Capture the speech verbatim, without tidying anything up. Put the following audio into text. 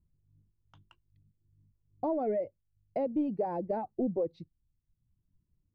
O nwere ebe ị ga-aga ụbọchị